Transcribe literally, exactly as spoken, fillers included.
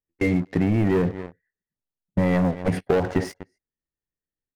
trilha, é um esporte assim,